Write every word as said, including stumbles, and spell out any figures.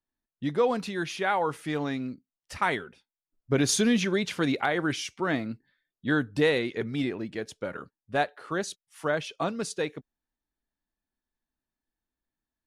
You go into your shower feeling tired, but as soon as you reach for the Irish Spring, your day immediately gets better. That crisp, fresh, unmistakable